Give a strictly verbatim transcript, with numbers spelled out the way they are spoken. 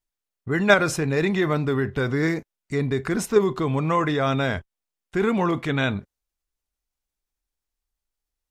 விண்ணரசு நெருங்கி வந்துவிட்டது என்று கிறிஸ்துவுக்கு முன்னோடியான திருமுழுக்கினன்